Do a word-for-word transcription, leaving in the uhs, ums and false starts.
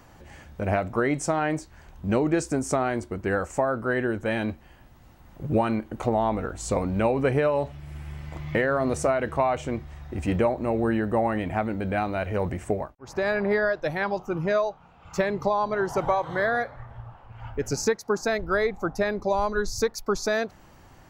that have grade signs, no distance signs, but they are far greater than one kilometer. So know the hill, err on the side of caution if you don't know where you're going and haven't been down that hill before. We're standing here at the Hamilton Hill, ten kilometers above Merritt. It's a six percent grade for ten kilometers, six percent.